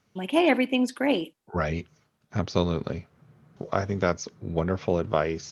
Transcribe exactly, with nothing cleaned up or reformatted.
like, hey, everything's great. Right. Absolutely. I think that's wonderful advice.